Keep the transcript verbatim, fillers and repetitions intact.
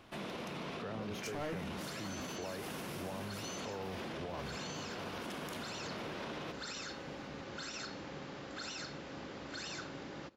Ground station to flight one oh one.